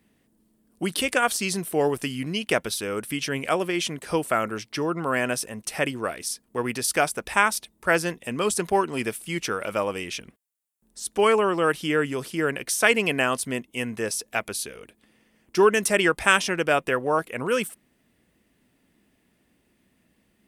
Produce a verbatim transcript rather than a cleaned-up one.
We kick off Season four with a unique episode featuring Elevation co-founders Jordan Moranis and Teddy Rice, where we discuss the past, present, and most importantly, the future of Elevation. Spoiler alert here, you'll hear an exciting announcement in this episode. Jordan and Teddy are passionate about their work and really